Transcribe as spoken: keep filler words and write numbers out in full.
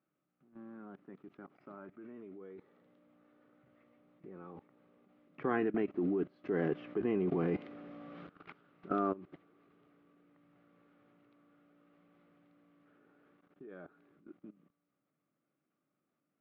Well, I think it's outside, but anyway, you know, trying to make the wood stretch, but anyway, um, yeah,